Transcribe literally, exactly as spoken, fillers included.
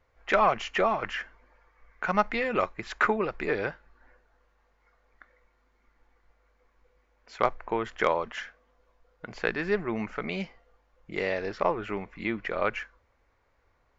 George, George, come up here, look, it's cool up here. So up goes George and said, is there room for me? Yeah, there's always room for you, George.